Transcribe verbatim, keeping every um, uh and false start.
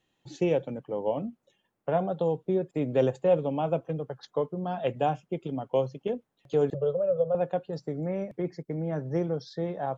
ουσία των εκλογών, πράγμα το οποίο την τελευταία εβδομάδα πριν το πραξικόπημα εντάθηκε, κλιμακώθηκε και την προηγούμενη εβδομάδα κάποια στιγμή υπήρξε και μία δήλωση